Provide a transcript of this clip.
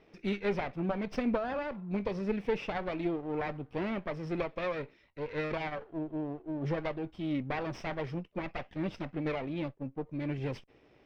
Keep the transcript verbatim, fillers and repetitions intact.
E, exato, no momento sem bola, muitas vezes ele fechava ali o, o lado do campo, às vezes ele até é, era o, o, o jogador que balançava junto com o atacante na primeira linha, com um pouco menos de resposta.